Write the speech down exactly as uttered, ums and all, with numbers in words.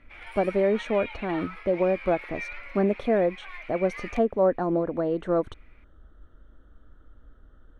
but a very short time they were at breakfast, when the carriage that was to take Lord Elmwood away drove